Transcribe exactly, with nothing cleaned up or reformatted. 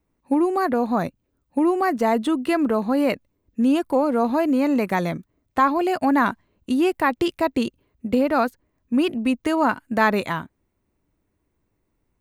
ᱦᱩᱲᱩᱢᱟ ᱨᱚᱦᱚᱭ, ᱦᱩᱲᱩᱢᱟ ᱡᱟᱭᱡᱩᱜᱽ ᱜᱮᱢ ᱨᱚᱦᱚᱭᱮᱫ ᱱᱤᱭᱟᱹ ᱠᱚ ᱨᱚᱦᱚᱭ ᱧᱮᱞ ᱞᱮᱜᱟᱞᱮᱢ᱾ ᱛᱟᱦᱚᱞᱮ ᱚᱱᱟ ᱤᱭᱟᱹ ᱠᱟᱴᱤᱪ ᱠᱟᱴᱤᱪ ᱰᱷᱮᱸᱲᱚᱥ ᱢᱤᱫ ᱵᱤᱛᱟᱹᱣᱟᱜ ᱫᱟᱨᱮᱜᱼᱟ᱾